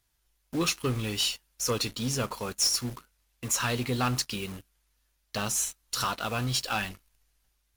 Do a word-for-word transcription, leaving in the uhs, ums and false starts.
Ursprünglich sollte dieser Kreuzzug ins Heilige Land gehen, das trat aber nicht ein.